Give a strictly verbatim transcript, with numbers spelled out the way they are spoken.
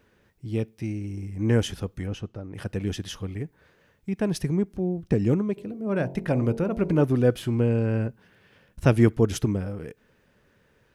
γιατί νέος ηθοποιός όταν είχα τελειώσει τη σχολή. Ήταν η στιγμή που τελειώνουμε και λέμε: ωραία, τι κάνουμε τώρα, πρέπει να δουλέψουμε, θα βιοποριστούμε.